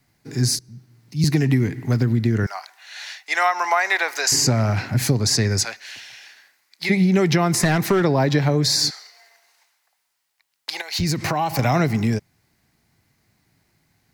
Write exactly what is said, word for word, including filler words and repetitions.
is he's going to do it, whether we do it or not. You know, I'm reminded of this, uh, I feel to say this. I, you, you know John Sanford, Elijah House? You know, he's a prophet. I don't know if you knew that.